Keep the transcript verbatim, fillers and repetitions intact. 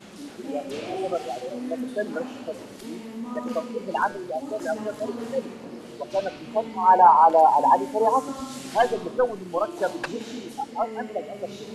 يعني يعتبر يعني لا تسمى لكن مقصود بالعمل الأفضل لأفضل طريق النبي وكانت تصنع على على على على شريعته. هذا المكون المركب الجنسي أملك أن